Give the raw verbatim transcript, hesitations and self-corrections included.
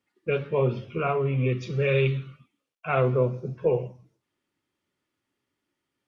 that was ploughing its way out of the pole.